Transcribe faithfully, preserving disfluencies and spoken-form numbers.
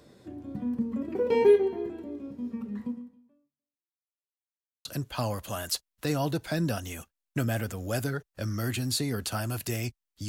And power plants, they all depend on you. No matter the weather, emergency, or time of day,